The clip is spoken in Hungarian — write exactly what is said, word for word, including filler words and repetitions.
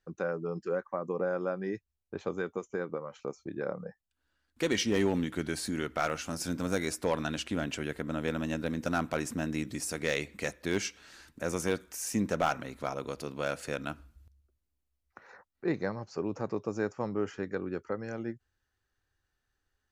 eldöntő Ecuador elleni, és azért azt érdemes lesz figyelni. Kevés ilyen jól működő szűrőpáros van szerintem az egész tornán, és kíváncsi vagyok ebben a véleményedre, mint a Nampalys Mendy Idrissa Gueye kettős. Ez azért szinte bármelyik válogatottba elférne. Igen, abszolút. Hát ott azért van bőséggel ugye Premier League